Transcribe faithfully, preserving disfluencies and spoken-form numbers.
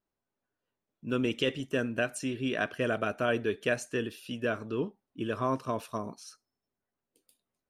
Nommé capitaine d'artillerie après la bataille de Castelfidardo, il rentre en France.